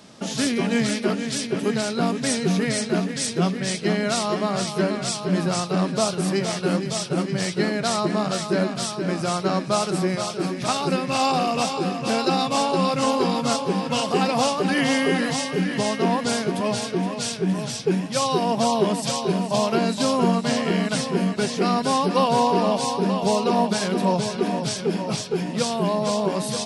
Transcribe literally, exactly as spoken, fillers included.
Dinina, tudala mishina, damme gera mazdel, mizana barsina, damme gera mazdel, mizana barsina. Karmala, elamanum, bahar hadi, bonome to. Ya has, arezumin, beshamago, bolome to. Ya has.